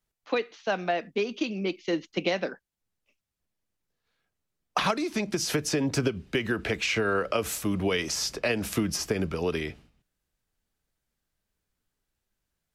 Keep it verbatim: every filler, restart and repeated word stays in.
put some uh, baking mixes together. How do you think this fits into the bigger picture of food waste and food sustainability?